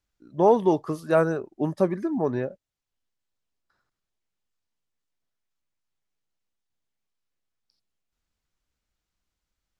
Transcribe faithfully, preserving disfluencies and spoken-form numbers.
Ne oldu o kız? Yani unutabildin mi onu ya?